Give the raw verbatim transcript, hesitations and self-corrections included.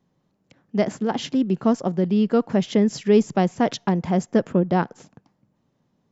that's largely because of the legal questions raised by such untested products